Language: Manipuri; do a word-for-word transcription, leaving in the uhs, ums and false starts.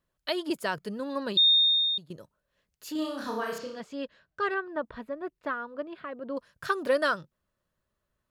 ꯑꯩꯒꯤ ꯆꯥꯛꯇ ꯅꯨꯡ ꯑꯃ ꯌꯥꯎꯔꯤꯕ ꯀꯔꯤꯒꯤꯅꯣ? ꯆꯦꯡ ꯍꯋꯥꯏꯁꯤꯡ ꯑꯁꯤ ꯀꯔꯝꯅ ꯐꯖꯅ ꯆꯥꯝꯒꯅꯤ ꯍꯥꯏꯕꯗꯨ ꯈꯪꯗ꯭ꯔꯥ ꯅꯪ?